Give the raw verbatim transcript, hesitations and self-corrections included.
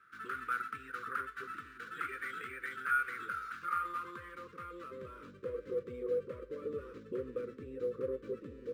Bombardino, crocodilo, lere, lere, larela, trallallero, trallalla, porco Dio e porco Allah, bombardino, crocodilo.